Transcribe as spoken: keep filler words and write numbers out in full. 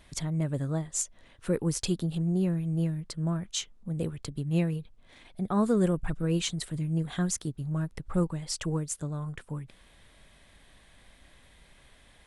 time nevertheless, for it was taking him nearer and nearer to March, when they were to be married, and all the little preparations for their new housekeeping marked the progress towards the longed-for